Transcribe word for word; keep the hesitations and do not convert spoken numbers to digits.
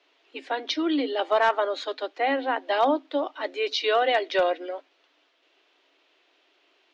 I fanciulli lavoravano sottoterra da otto a dieci ore al giorno.